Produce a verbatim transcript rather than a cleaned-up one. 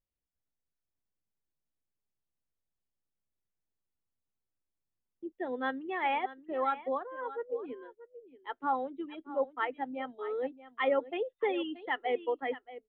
Então, na minha época, eu adorava, menina. É pra onde eu ia com meu pai, com a minha mãe. Aí eu pensei em cha- eh, botar esse